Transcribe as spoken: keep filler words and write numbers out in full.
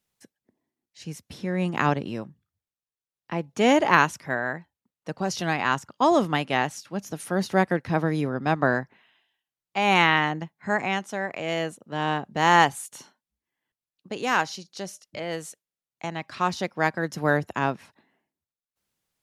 She's peering out at you. I did ask her the question I ask all of my guests, what's the first record cover you remember? And her answer is the best. But yeah, she just is an Akashic Records worth of